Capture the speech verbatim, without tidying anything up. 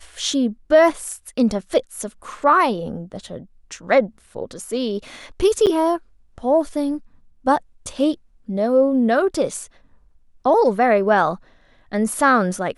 she bursts into fits of crying that are dreadful to see. Pity her, poor thing, but take no notice. All very well, and sounds like